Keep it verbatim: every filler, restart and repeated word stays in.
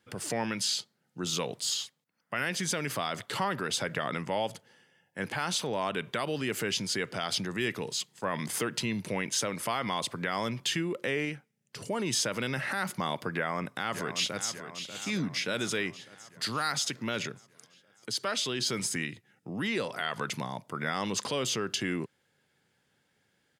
performance results. By nineteen seventy-five, Congress had gotten involved and passed a law to double the efficiency of passenger vehicles from thirteen point seven five miles per gallon to a twenty-seven point five mile per gallon average. Gallon, That's average. huge. That is a drastic measure, especially since the real average mile per gallon was closer to